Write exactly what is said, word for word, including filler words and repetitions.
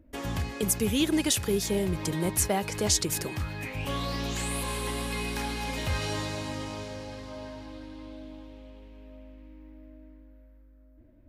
Inspirierende Gespräche mit dem Netzwerk der Stiftung.